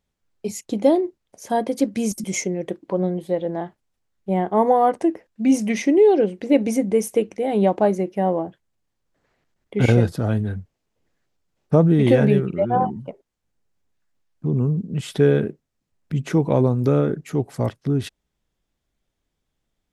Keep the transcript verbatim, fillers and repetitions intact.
Eskiden sadece biz düşünürdük bunun üzerine. Yani ama artık biz düşünüyoruz. Bir de bizi destekleyen yapay zeka var. Düşün. Evet, aynen. Tabii Bütün yani bilgilere hakim. e, bunun işte birçok alanda çok farklı